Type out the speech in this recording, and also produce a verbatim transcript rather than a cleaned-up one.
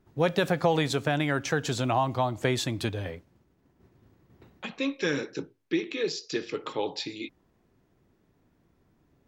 What difficulties, if any, are churches in Hong Kong facing today? I think the, the biggest difficulty